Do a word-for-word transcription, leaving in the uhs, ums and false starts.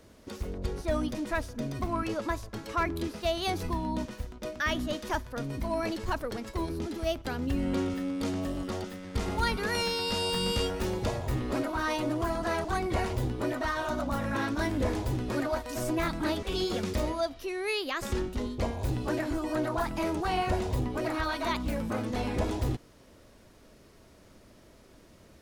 So you can trust me, for you it must be hard to stay in school. I say tougher for any puffer when school's moved away from you. Wondering, wonder why in the world I wonder. Wonder about all the water I'm under. Wonder what this snap might be, I'm full of curiosity. Wonder who, wonder what and where. Wonder how I got here from there.